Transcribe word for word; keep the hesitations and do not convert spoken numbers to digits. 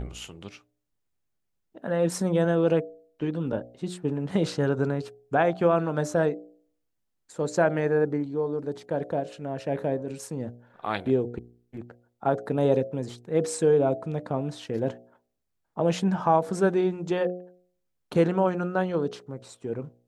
musundur? Yani hepsini genel olarak duydum da hiçbirinin ne işe yaradığını hiç... Belki o an o mesela sosyal medyada bilgi olur da çıkar karşına aşağı kaydırırsın ya. Bir Aynen. okuyup. Aklına yer etmez işte. Hepsi öyle aklında kalmış şeyler. Ama şimdi hafıza deyince kelime oyunundan yola çıkmak istiyorum.